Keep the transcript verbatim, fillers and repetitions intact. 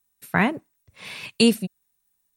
different. If